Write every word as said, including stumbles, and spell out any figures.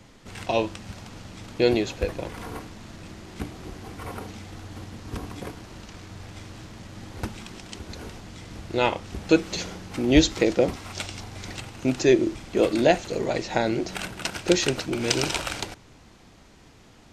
of your newspaper. Now put newspaper into your left or right hand, push into the middle,